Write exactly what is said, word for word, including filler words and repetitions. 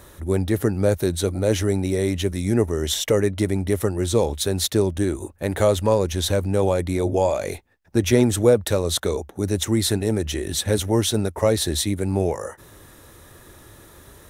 When different methods of measuring the age of the universe started giving different results and still do, and cosmologists have no idea why. The James Webb Telescope, with its recent images, has worsened the crisis even more.